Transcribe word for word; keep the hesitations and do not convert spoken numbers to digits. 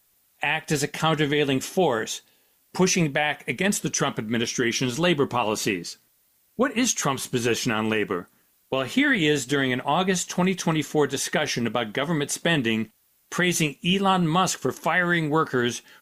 act as a countervailing force, pushing back against the Trump administration's labor policies. What is Trump's position on labor? Well, here he is during an August twenty twenty-four discussion about government spending, praising Elon Musk for firing workers